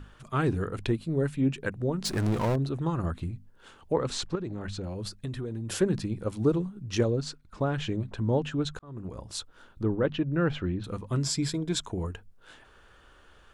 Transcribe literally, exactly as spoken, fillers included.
either of taking refuge at once in the arms of monarchy, or of splitting ourselves into an infinity of little, jealous, clashing, tumultuous commonwealths, the wretched nurseries of unceasing discord.